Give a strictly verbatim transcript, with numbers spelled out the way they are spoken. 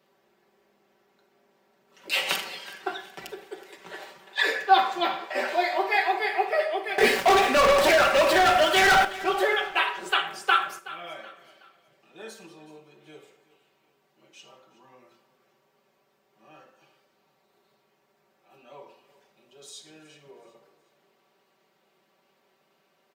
Wait, okay, okay, okay, okay. Okay, no, don't tear it up, don't tear it up, don't tear it up, don't tear it up. Stop, stop, stop, stop. All right. Stop, stop. Now, this one's a little bit different. Make sure I can run. All right. I know. I'm just as scared as you are.